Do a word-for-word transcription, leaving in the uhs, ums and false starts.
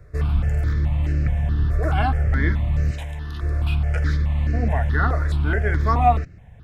What happened? Oh my gosh, dude, it fell out.